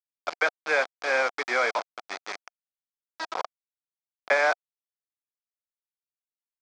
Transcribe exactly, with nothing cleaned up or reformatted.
bättre eh, miljö i vattentrafiken. Eh,